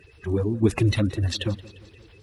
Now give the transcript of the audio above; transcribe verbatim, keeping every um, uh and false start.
Will with contempt in his tone.